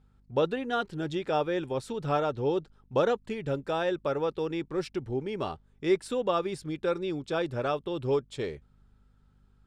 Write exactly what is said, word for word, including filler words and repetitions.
બદ્રીનાથ નજીક આવેલ વસુધારા ધોધ બરફથી ઢંકાયેલ પર્વતોની પૃષ્ઠભૂમિમાં એકસો બાવીસ મીટરની ઊંચાઈ ધરાવતો ધોધ છે.